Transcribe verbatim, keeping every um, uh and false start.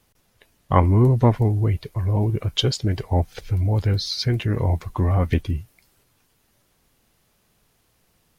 A movable weight allowed adjustment of the model's center of gravity.